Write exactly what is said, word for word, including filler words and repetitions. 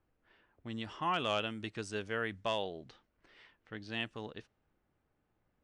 when you highlight them because they're very bold. For example, if